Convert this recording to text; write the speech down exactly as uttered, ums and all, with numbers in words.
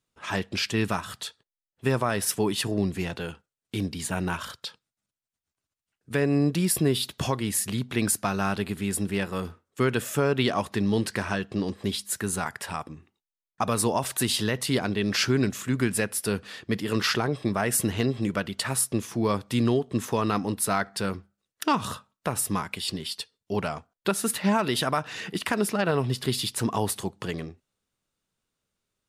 halten still Wacht. Wer weiß, wo ich ruhen werde in dieser Nacht. Wenn dies nicht Poggys Lieblingsballade gewesen wäre, würde Ferdy auch den Mund gehalten und nichts gesagt haben. Aber so oft sich Letty an den schönen Flügel setzte, mit ihren schlanken weißen Händen über die Tasten fuhr, die Noten vornahm und sagte, »Ach, das mag ich nicht« oder »Das ist herrlich, aber ich kann es leider noch nicht richtig zum Ausdruck bringen«,